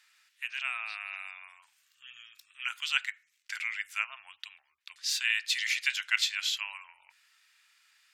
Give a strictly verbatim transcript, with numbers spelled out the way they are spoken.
ed era una cosa che terrorizzava molto molto. Se ci riuscite a giocarci da solo,